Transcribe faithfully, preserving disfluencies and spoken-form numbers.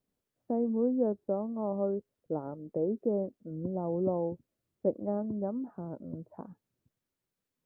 細妹約左我去藍地嘅五樓路食晏飲下午茶